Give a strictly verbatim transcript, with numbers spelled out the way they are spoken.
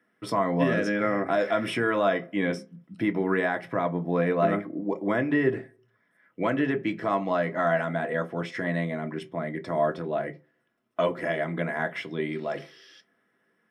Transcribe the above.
song was. Yeah, they don't. I, I'm sure, like, you know, people react probably. Like, uh-huh. w- when did when did it become like, all right, I'm at Air Force training and I'm just playing guitar to like, okay, I'm gonna actually like